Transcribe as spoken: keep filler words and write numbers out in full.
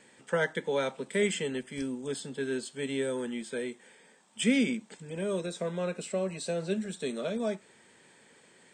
Practical application, if you listen to this video and you say, gee, you know, this harmonic astrology sounds interesting, I like